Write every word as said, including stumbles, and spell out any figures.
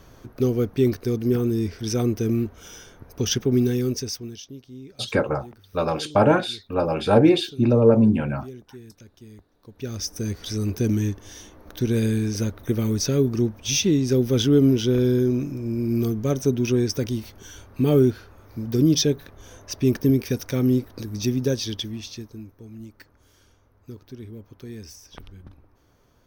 Nowe, piękne odmiany chryzantem, przypominające słoneczniki. Esquerra, la dels pares, la dels avis i la de la minyona. Wielkie, takie kopiaste chryzantemy, które zakrywały cały grób. Dzisiaj zauważyłem, że no, bardzo dużo jest takich małych doniczek z pięknymi kwiatkami, gdzie widać rzeczywiście ten pomnik, no, który chyba po to jest, żeby